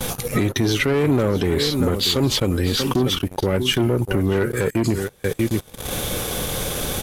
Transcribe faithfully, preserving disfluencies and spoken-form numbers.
It is rare nowadays, but some Sundays schools require children to wear a uniform.